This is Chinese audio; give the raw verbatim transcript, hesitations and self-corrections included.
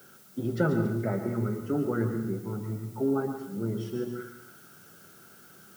一仗名改编为中国人民解放军公安警卫师。